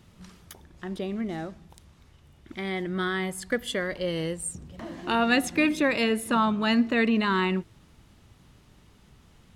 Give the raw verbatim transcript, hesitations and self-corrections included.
I'm Jane Renaud, and my scripture is uh, my scripture is Psalm one thirty-nine.